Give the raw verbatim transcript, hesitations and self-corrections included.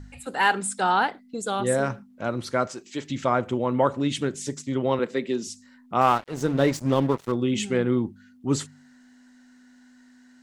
It's with Adam Scott, who's awesome. Yeah, Adam Scott's at fifty-five to one. Mark Leishman at sixty to one, I think is uh, is a nice number for Leishman, mm-hmm. who was